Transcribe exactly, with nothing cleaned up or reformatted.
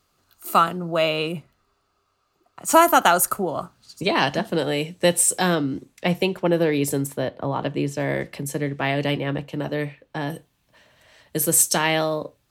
fun way. So I thought that was cool. Yeah, definitely. That's, um, I think one of the reasons that a lot of these are considered biodynamic and other uh, is the style